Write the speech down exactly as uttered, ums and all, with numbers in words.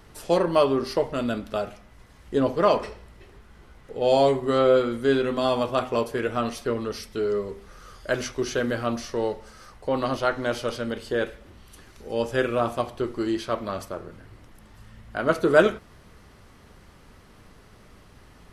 formaður sóknarnefndar í nokkur ár og uh, við erum afar þakklátt fyrir hans þjónustu og elskusemi hans og konu hans Agnesar sem er hér og þeirra þáttöku í safnaðarstarfinu. En vertu vel